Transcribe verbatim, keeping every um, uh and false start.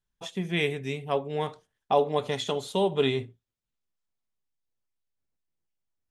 Poste verde. Alguma, alguma questão sobre?